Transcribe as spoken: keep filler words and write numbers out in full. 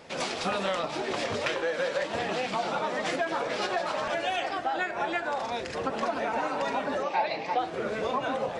站那儿了。对对对对。好。